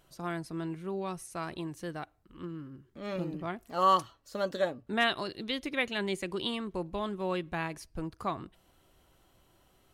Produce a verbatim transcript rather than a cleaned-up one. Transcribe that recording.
Så har den som en rosa insida. Mm, mm. Underbar. Ja, som en dröm. Men och vi tycker verkligen att ni ska gå in på bonvoybags punkt com.